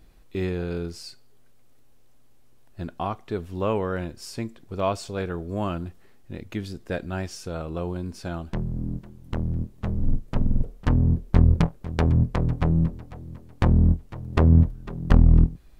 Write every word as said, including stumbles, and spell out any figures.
is an octave lower, and it's synced with oscillator one, and it gives it that nice uh, low end sound.